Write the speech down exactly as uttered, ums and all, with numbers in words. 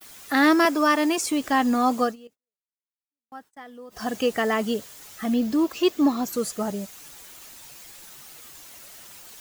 आमाद्वारा नै स्वीकार नगरिएको बच्चा लोथर्केका लागि हामी दुखित महसुस गर्यौं।